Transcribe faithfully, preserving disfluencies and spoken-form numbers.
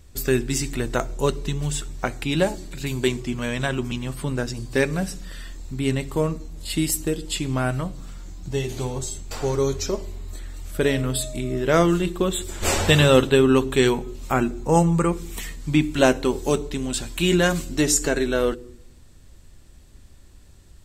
Esta es bicicleta Optimus Aquila, rin veintinueve en aluminio, fundas internas. Viene con chister Shimano de dos por ocho, frenos hidráulicos, tenedor de bloqueo al hombro, biplato Optimus Aquila, descarrilador